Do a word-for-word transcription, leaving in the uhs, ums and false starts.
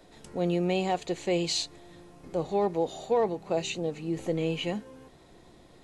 when you may have to face the horrible, horrible question of euthanasia.